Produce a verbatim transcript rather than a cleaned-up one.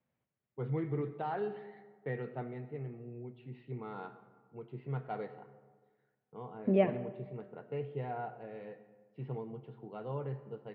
Pues muy brutal, pero también tiene muchísima, muchísima cabeza, ¿no? Eh, tiene Ya. muchísima estrategia, eh, sí somos muchos jugadores, entonces hay